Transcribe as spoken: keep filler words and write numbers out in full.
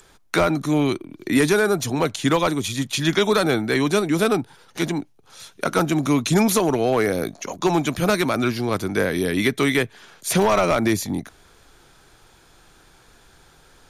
그러니까 그 예전에는 정말 길어가지고 질질, 질질 끌고 다녔는데 요새는 요새는 좀 약간 좀 그 기능성으로 예, 조금은 좀 편하게 만들어준 것 같은데 예, 이게 또 이게 생활화가 안 돼 있으니까.